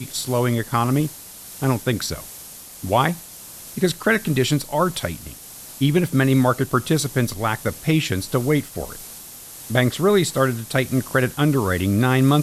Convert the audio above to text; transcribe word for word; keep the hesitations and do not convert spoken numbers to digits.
slowing economy? I don't think so. Why? Because credit conditions are tightening, even if many market participants lack the patience to wait for it. Banks really started to tighten credit underwriting nine months